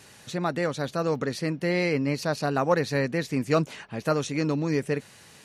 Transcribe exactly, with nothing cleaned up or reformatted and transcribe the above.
José Mateos ha estado presente en esas labores de extinción, ha estado siguiendo muy de cerca